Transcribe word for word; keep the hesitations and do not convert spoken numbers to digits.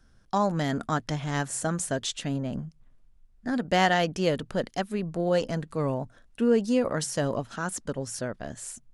All men ought to have some such training. Not a bad idea to put every boy and girl through a year or so of hospital service.